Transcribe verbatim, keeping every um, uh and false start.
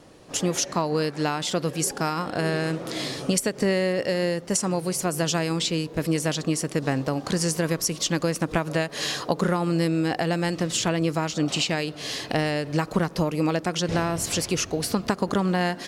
uczniów szkoły, dla środowiska. Niestety te samobójstwa zdarzają się i pewnie zdarzać niestety będą. Kryzys zdrowia psychicznego jest naprawdę ogromnym elementem, szalenie ważnym dzisiaj dla kuratorium, ale także dla wszystkich szkół. Stąd tak ogromne